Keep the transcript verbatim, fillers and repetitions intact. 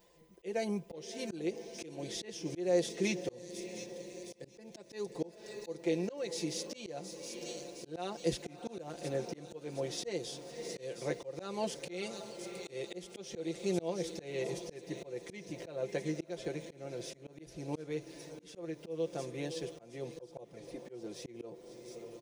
era imposible que Moisés hubiera escrito el Pentateuco porque no existía la escritura en el tiempo de Moisés. Eh, recordamos que eh, esto se originó, este, este tipo de crítica, la alta crítica, se originó en el siglo diecinueve y sobre todo también se expandió un poco a principios del siglo